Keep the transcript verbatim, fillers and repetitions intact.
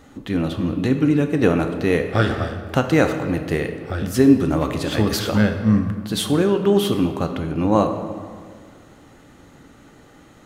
っていうのはそのデブリだけではなくて、はいはい、建屋含めて全部なわけじゃないですか。はい、そうですね。うん、でそれをどうするのかというのは